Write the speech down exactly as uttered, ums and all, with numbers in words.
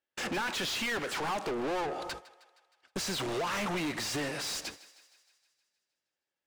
Not just here, but throughout the world. This is why we exist.